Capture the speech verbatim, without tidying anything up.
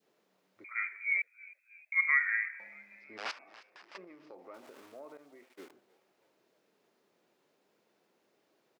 We take him for granted more than we should.